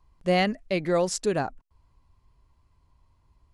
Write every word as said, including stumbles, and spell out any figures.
Then a girl stood up.